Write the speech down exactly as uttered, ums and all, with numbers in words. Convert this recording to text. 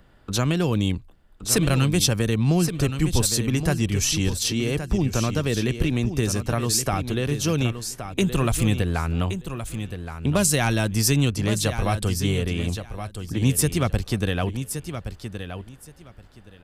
Giorgia Meloni sembrano invece avere molte più possibilità di riuscirci e puntano ad avere le prime intese tra lo Stato e le regioni entro la fine dell'anno. In base al disegno di legge approvato ieri, l'iniziativa per chiedere l'autorizzazione